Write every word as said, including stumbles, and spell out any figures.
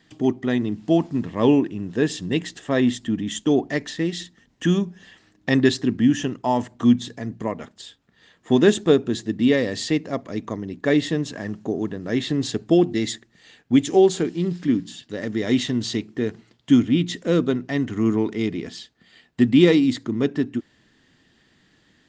Passport play an important role in this next phase to restore access to and distribution of goods and products. For this purpose, the D A has set up a communications and coordination support desk, which also includes the aviation sector, to reach urban and rural areas. The D A is committed to